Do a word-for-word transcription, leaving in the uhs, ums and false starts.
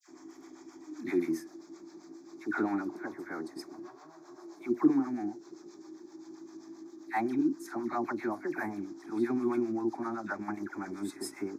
Ladies, 그동안 그렇게 배워주세요. ఇప్పుడు మనము angle sum property of triangle రోజు రోజు మూడు కోణాల ధర్మాన్ని మనం యూజ్ చేస్తే